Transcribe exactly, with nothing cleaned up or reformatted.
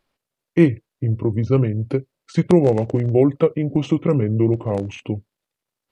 e, improvvisamente, si trovava coinvolta in questo tremendo olocausto.